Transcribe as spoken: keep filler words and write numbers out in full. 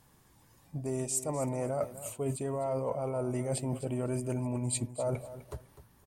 De esta manera fue llevado a las ligas inferiores del Municipal.